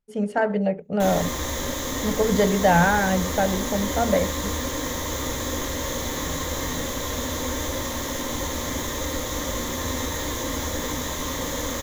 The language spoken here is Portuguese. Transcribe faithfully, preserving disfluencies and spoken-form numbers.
assim, sabe? Na, na, na cordialidade, sabe? Eles são muito abertos.